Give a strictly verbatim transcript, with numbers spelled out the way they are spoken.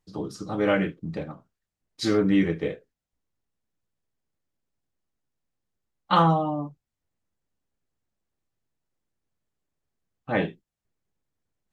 どうですか食べられるみたいな。自分で茹でて。ああ、はい。